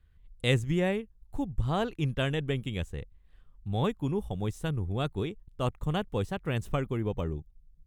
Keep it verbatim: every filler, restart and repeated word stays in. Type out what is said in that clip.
S B আইৰ খুব ভাল ইণ্টাৰনেট বেংকিং আছে। মই কোনো সমস্যা নোহোৱাকৈ তৎক্ষণাত পইচা ট্ৰেন্সফাৰ কৰিব পাৰোঁ।